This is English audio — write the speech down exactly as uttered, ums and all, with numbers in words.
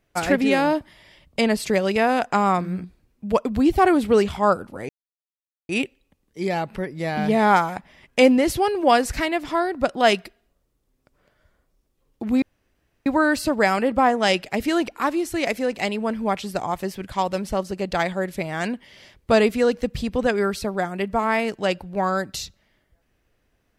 uh, trivia in Australia. Um, what we thought it was really hard, right? Yeah, per, yeah, yeah. And this one was kind of hard, but like we we were surrounded by like I feel like obviously I feel like anyone who watches The Office would call themselves like a diehard fan, but I feel like the people that we were surrounded by like weren't